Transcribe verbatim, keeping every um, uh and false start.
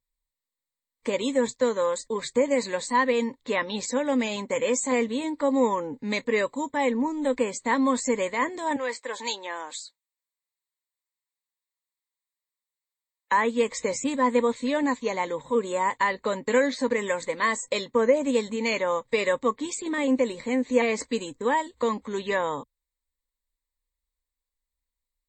Queridos todos, ustedes lo saben, que a mí solo me interesa el bien común, me preocupa el mundo que estamos heredando a nuestros niños. Hay excesiva devoción hacia la lujuria, al control sobre los demás, el poder y el dinero, pero poquísima inteligencia espiritual, concluyó.